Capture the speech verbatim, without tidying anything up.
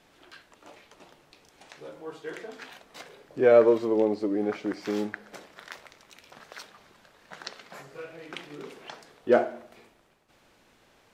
Is that more stair steps? Yeah, those are the ones that we initially seen. Is that how you do it? Yeah.